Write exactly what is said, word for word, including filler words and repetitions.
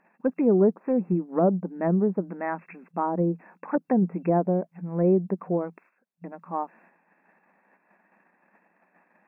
With the elixir he rubbed the members of the master's body, put them together, and laid the corpse in a coffin.